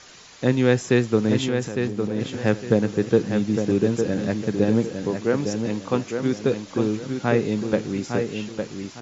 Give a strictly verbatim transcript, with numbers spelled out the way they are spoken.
N U S says donations have benefited needy students and academic programs and contributed to high-impact research.